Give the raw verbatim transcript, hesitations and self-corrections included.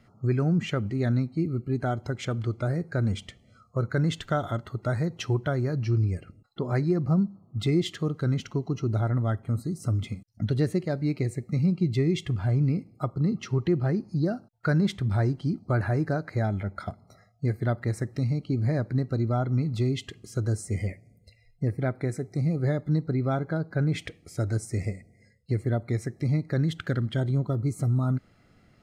विलोम शब्द यानी कि विपरीतार्थक शब्द होता है कनिष्ठ, और कनिष्ठ का अर्थ होता है छोटा या जूनियर। तो आइए अब हम ज्येष्ठ और कनिष्ठ को कुछ उदाहरण वाक्यों से समझें। तो जैसे कि आप ये कह सकते हैं कि ज्येष्ठ भाई ने अपने छोटे भाई या कनिष्ठ भाई की पढ़ाई का ख्याल रखा, या फिर आप कह सकते हैं कि वह अपने परिवार में ज्येष्ठ सदस्य है, या फिर आप कह सकते हैं वह अपने परिवार का कनिष्ठ सदस्य है, या फिर आप कह सकते हैं कनिष्ठ कर्मचारियों का भी सम्मान